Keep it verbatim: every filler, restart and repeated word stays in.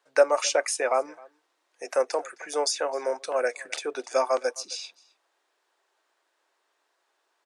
Dharmakshakseram est un temple plus ancien remontant à la culture de Dvaravati.